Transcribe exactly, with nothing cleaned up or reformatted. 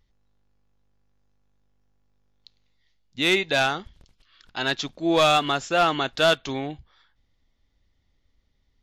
Jada anachukua masaa matatu